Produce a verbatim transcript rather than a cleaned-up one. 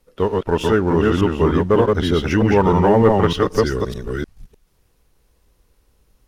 prosegue lo sviluppo libero e si aggiungono nuove prestazioni.